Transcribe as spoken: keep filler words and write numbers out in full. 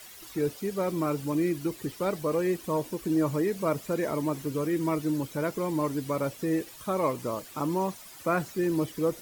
سیاسی و مرزبانی دو کشور برای توافق نهایی بر سر علامتگذاری مرز مشترک را مورد بررسی قرار داد. اما بحث مشکلات